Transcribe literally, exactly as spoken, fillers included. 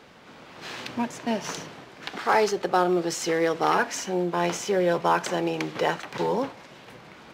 What's this? Prize at the bottom of a cereal box, and by cereal box I mean death pool.